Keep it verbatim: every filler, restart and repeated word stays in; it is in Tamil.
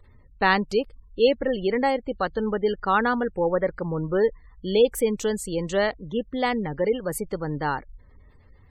பான்டிக் ஏப்ரல் இரண்டாயிரத்தி பத்தொன்பதில் காணாமல் போவதற்கு முன்பு லேக்ஸ் என்ட்ரன்ஸ் என்ற கிப்லின் நகரில் வசித்து வந்தார்.